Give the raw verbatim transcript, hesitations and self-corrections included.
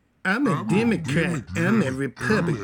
I'm a Democrat. I'm a Republican.